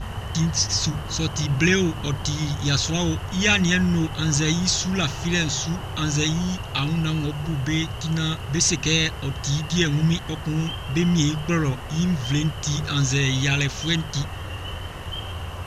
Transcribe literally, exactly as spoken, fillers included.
soti bleu oti yaswao yani eno anzai sula filen su anzai auna ngobu be tina beseke oti die ngumi okun be mi gboro invlenti anzai yale fuenti